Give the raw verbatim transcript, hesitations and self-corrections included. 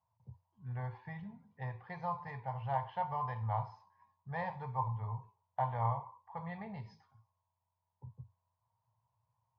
Le film est présenté par Jacques Chaban-Delmas, maire de Bordeaux, alors Premier ministre.